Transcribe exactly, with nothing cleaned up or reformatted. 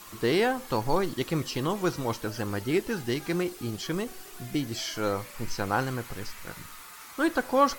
ідея того, яким чином ви зможете взаємодіяти з деякими іншими, більш функціональними пристроями. Ну і також